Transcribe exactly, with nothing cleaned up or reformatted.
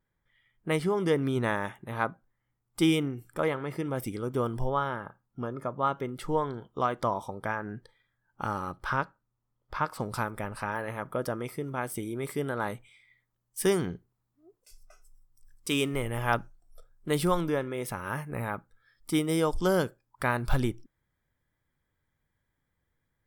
ในช่วงเดือนมีนานะครับจีนก็ยังไม่ขึ้นภาษีรถยนต์เพราะว่าเหมือนกับว่าเป็นช่วงรอยต่อของการอ่าพักพักสงครามการค้านะครับก็จะไม่ขึ้นภาษีไม่ขึ้นอะไรซึ่งจีนเนี่ยนะครับในช่วงเดือนเมษายนนะครับจีนได้ยกเลิกการผลิต